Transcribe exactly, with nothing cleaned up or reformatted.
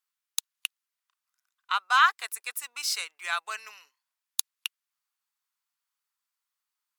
Abaa ketekete bi hyɛ duaba no mu.